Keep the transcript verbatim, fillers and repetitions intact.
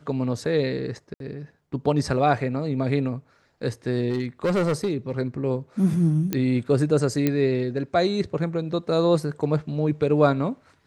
como, no sé, este, tu pony salvaje, ¿no? Imagino. Este, y cosas así, por ejemplo, uh-huh. y cositas así de, del país, por ejemplo, en Dota dos, como es muy peruano,